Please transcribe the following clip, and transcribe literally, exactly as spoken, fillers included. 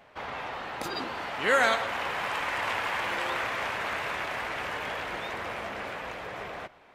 You're out.